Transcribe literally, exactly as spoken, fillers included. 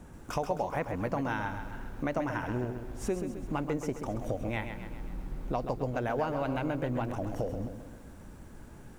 เขาก็บอกให้ผมไม่ต้องมาไม่ต้องมาหาลูกซึ่งมันเป็นสิทธิ์ของผมไงเราตกลงกันแล้วว่าวันนั้นมันเป็นวันของผม